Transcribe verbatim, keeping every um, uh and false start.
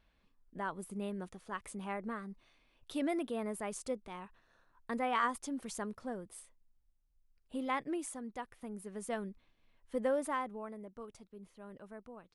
that was the name of the flaxen-haired man, came in again as I stood there, and I asked him for some clothes. He lent me some duck things of his own, for those I had worn in the boat had been thrown overboard.